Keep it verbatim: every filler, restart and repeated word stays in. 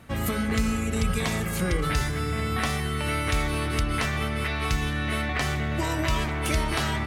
For me to get through. Well, what can I